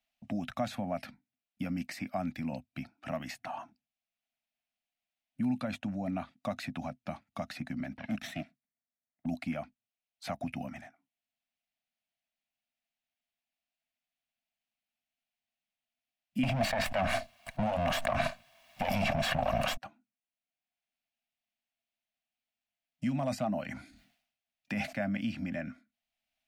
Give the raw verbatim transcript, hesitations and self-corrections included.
puut kasvavat ja miksi antilooppi ravistaa. Julkaistu vuonna kaksituhattakaksikymmentäyksi. Lukija Saku Tuominen. Ihmisestä, luonnosta ja ihmisluonnosta. Jumala sanoi, tehkäämme ihminen